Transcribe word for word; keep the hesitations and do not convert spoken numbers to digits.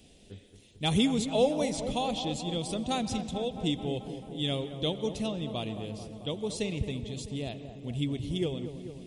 Now, he was always cautious. You know, sometimes he told people, you know, don't go tell anybody this. Don't go say anything just yet when he would heal and